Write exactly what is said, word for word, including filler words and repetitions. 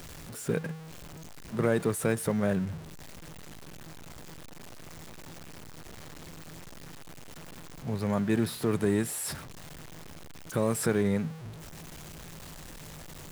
Você... Bright sai som elm. O zaman bir üst turdayız. Galatasaray'ın